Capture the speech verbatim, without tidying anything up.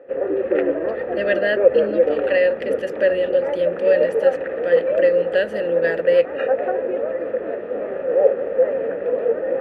De verdad, no puedo creer que estés perdiendo el tiempo en estas pa- preguntas en lugar de